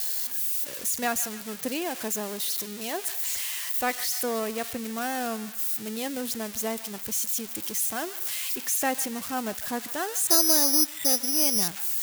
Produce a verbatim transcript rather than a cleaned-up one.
с мясом внутри, оказалось, что нет. Так что я понимаю, мне нужно обязательно посетить Дагестан. И, кстати, Мухаммед, когда самое лучшее время